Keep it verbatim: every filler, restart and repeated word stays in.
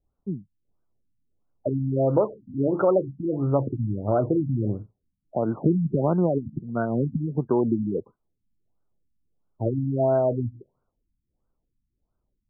ال- بص ممكن اقول لك الفيلم بالظبط كده، هو ألفين وثمانية. ألفين وثمانية ولا ألفين وثمانية؟ انت ممكن تقول لي دلوقتي. هي